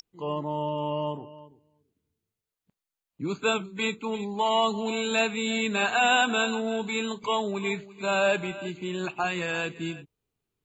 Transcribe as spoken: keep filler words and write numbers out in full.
قرار. يثبت الله الذين آمنوا بالقول الثابت في الحياة